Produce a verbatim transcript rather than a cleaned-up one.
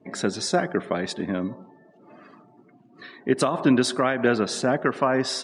as a sacrifice to him. It's often described as a sacrifice